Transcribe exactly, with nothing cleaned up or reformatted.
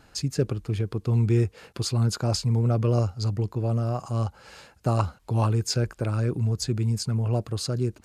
protože potom by poslanecká sněmovna byla zablokovaná a ta koalice, která je u moci, by nic nemohla prosadit.